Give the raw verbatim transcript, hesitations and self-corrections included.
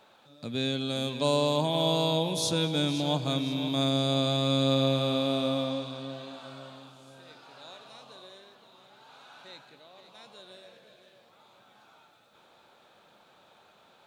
بالقاسم محمد